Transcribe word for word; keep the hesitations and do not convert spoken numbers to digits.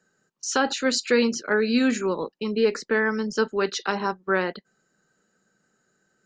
Such restraints are usual in the experiments of which I have read.